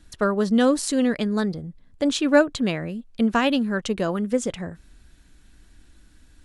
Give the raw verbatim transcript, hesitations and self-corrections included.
Jasper was no sooner in London than she wrote to Mary, inviting her to go and visit her.